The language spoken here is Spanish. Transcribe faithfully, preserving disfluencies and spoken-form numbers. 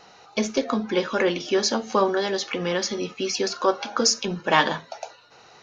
Este complejo religioso fue uno de los primeros edificios góticos en Praga.